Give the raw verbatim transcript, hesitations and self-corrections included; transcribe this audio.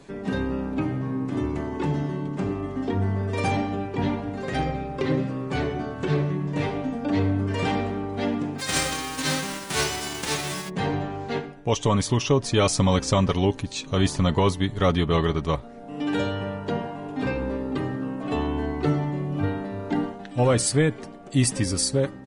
Poštovani slušalci, ja sam Aleksandar Lukić, a vi ste na Gozbi Radio Beograda dva. Ovaj svet, isti za sve,